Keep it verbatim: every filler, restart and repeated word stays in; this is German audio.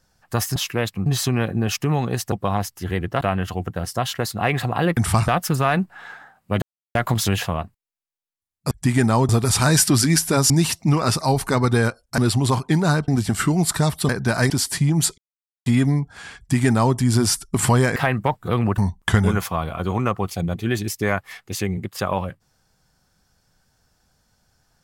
dass das schlecht und nicht so eine, eine Stimmung ist, der Gruppe hast, die redet da, deine Gruppe, da ist das schlecht. Und eigentlich haben alle da zu sein, weil da, da kommst du nicht voran. Die genau, das heißt, du siehst das nicht nur als Aufgabe der, es muss auch innerhalb der Führungskraft der eigenen Teams geben, die genau dieses Feuer kein Bock irgendwo können. Ohne Frage, also hundert Prozent. Natürlich ist der, deswegen gibt's ja auch